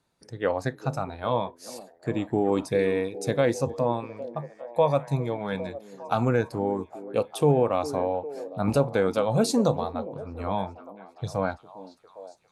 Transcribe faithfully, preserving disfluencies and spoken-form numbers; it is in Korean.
되게 어색하잖아요. 그리고 이제 제가 있었던 학과 같은 경우에는 아무래도 여초라서 남자보다 여자가 훨씬 더 많았거든요. 그래서 약